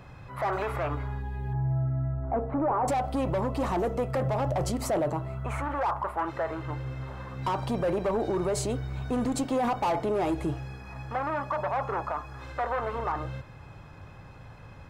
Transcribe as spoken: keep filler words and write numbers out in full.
Family friend. Actually आज आपकी बहू की हालत देखकर बहुत अजीब सा लगा, इसीलिए आपको फोन कर रही हूँ। आपकी बड़ी बहू उर्वशी इंदु जी के यहाँ पार्टी में आई थी। मैंने उनको बहुत रोका पर वो नहीं मानी।